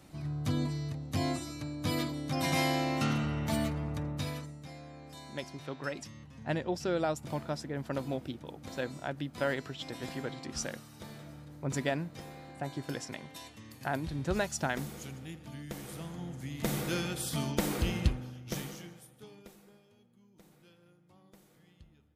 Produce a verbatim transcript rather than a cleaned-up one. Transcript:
It makes me feel great. And it also allows the podcast to get in front of more people. So I'd be very appreciative if you were to do so. Once again, thank you for listening. And until next time.